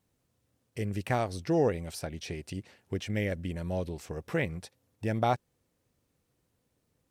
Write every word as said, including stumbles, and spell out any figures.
In Vicar's drawing of Saliceti, which may have been a model for a print, the ambassador